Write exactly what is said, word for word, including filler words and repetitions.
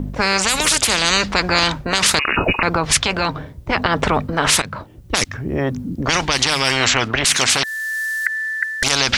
założycielem tego naszego chicagowskiego teatru naszego. Tak, grupa działa już od blisko sześciu, wiele